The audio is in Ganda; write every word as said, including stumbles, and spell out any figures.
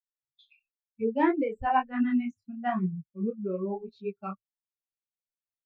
Uganda esalagana ne Sudan ku ludda olw'obukiikakkono.